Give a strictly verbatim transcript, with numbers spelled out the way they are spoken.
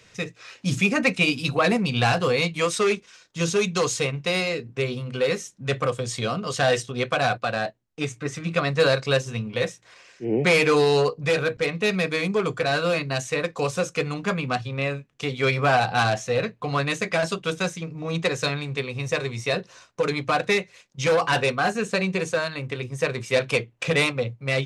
Y fíjate que igual en mi lado, ¿eh? Yo soy, yo soy docente de inglés de profesión, o sea, estudié para, para específicamente dar clases de inglés, Mm. pero de repente me veo involucrado en hacer cosas que nunca me imaginé que yo iba a hacer, como en este caso tú estás in- muy interesado en la inteligencia artificial. Por mi parte, yo además de estar interesado en la inteligencia artificial, que créeme, me ha